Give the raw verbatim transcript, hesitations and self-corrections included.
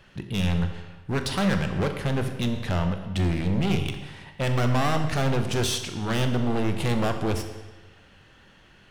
in retirement? What kind of income do you need? And my mom kind of just randomly came up with